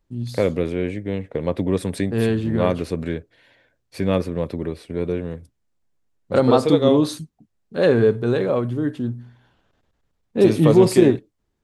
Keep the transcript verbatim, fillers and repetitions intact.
Cara, o Isso. Brasil é gigante, cara. Mato Grosso, eu não sei É nada gigante. sobre. Sei nada sobre Mato Grosso, de verdade mesmo. Mas É, parece ser Mato legal. Grosso. É, é bem legal, divertido. E, Vocês e fazem o quê? você?